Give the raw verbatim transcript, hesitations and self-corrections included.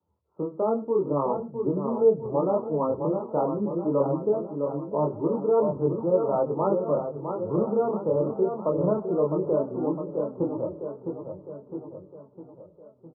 सुल्तानपुर गांव दिल्ली में धौला कुआं से चालीस किलोमीटर और गुरुग्राम झज्जर राजमार्ग पर गुरुग्राम शहर से पंद्रह किलोमीटर दूर स्थित है।